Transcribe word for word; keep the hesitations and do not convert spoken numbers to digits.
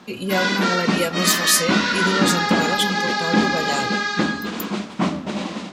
Hi ha una galeria més recent i dues entrades amb portal dovellat.